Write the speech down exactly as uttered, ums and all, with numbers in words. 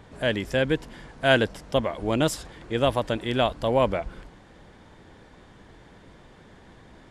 آلي ثابت، آلة طبع ونسخ، إضافة إلى طوابع